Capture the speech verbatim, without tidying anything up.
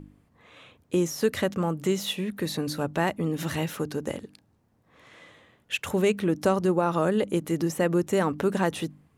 et secrètement déçue que ce ne soit pas une vraie photo d'elle. Je trouvais que le tort de Warhol était de sa beauté un peu gratuite,